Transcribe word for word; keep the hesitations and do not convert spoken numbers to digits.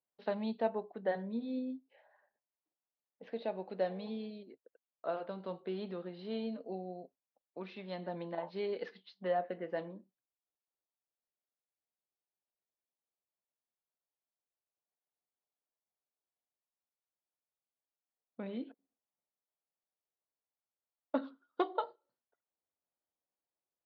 Famille, tu as beaucoup d'amis? Est-ce que tu as beaucoup d'amis, heu, dans ton pays d'origine ou ou tu viens d'aménager? Est-ce que tu t'es déjà fait des amis? Oui.